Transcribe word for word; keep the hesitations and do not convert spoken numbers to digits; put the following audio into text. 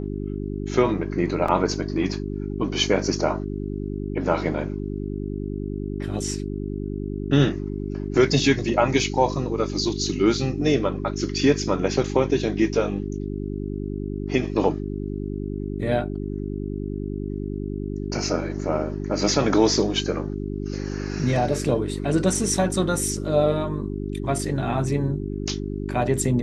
Firmenmitglied oder Arbeitsmitglied und beschwert sich da im Nachhinein. Krass. Hm. Wird nicht irgendwie angesprochen oder versucht zu lösen. Nee, man akzeptiert es, man lächelt freundlich und geht dann hinten rum. Ja. Das war einfach, also das war eine große Umstellung. Ja, das glaube ich. Also das ist halt so das, ähm, was in Asien gerade jetzt in